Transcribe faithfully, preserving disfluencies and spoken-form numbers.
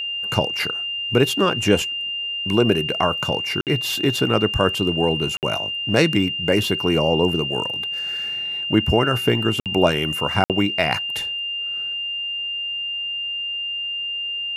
culture. But it's not just limited to our culture. It's it's in other parts of the world as well. Maybe basically all over the world. We point our fingers of blame for how we act.